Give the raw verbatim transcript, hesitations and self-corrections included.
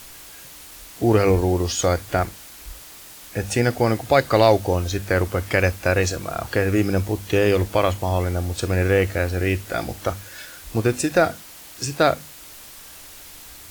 urheiluruudussa, että, että siinä kun on niin paikka laukoon, niin sitten ei rupea kädet tärisemään. Okei, se viimeinen putti ei ollut paras mahdollinen, mutta se meni reikään ja se riittää. Mutta, mutta että sitä, sitä